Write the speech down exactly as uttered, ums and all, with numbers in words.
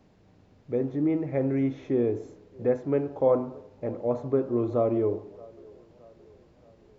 Benjamin Henry Sheares Desmond Kon and Osbert Rozario